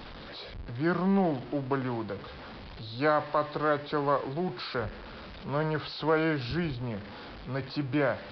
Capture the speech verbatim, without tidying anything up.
Вернул, ублюдок. Я потратила лучше, но не в своей жизни, на тебя.